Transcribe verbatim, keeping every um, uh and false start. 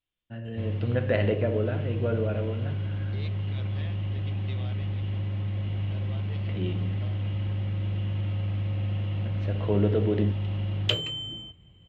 अरे तुमने पहले क्या बोला, एक बार दोबारा बोलना। एक घर है लेकिन दीवारें हैं, दरवाजे हैं ठीक लेकिन है। ताले हैं। अच्छा खोलो तो पूरी।